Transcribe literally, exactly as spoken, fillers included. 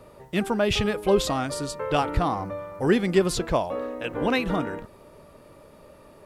information at flow sciences dot com, or even give us a call at one eight hundred